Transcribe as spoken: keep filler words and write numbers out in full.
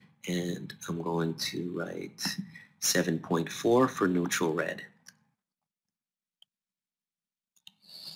and I'm going to write seven point four for neutral red.